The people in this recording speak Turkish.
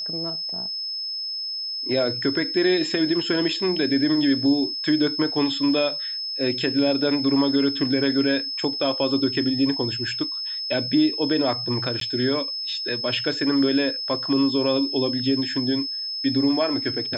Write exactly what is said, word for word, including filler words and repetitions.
hakkında hatta. Ya köpekleri sevdiğimi söylemiştim de dediğim gibi bu tüy dökme konusunda e, kedilerden duruma göre, türlere göre çok daha fazla dökebildiğini konuşmuştuk. Ya bir o benim aklımı karıştırıyor. İşte başka senin böyle bakımının zor ol- olabileceğini düşündüğün bir durum var mı köpekler